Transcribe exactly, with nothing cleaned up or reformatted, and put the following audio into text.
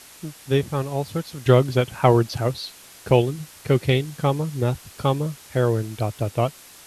They found all sorts of drugs at Howard's house: colon, cocaine, comma, meth, comma, heroin, dot dot dot.